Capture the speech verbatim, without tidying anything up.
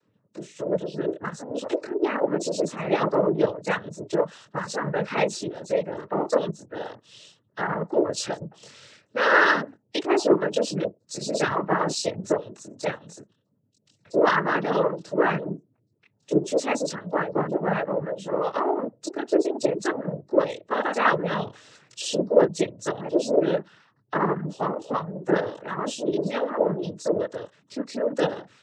就是马上去看呀，我们其实材料都有，这样子就马上的开启了这个包粽子的呃过程。那一开始我们就是只是想要包咸粽子这样子，我妈妈就突然就去菜市场逛一逛，就过来跟我们说，哦，这个最近减粽很贵，不知道大家有没有吃过减粽，就是嗯黄黄的，然后是用糯米做的 Q Q 的